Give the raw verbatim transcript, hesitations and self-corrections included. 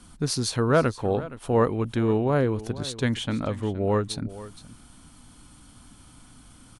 This is heretical, for it would do away with the distinction of rewards and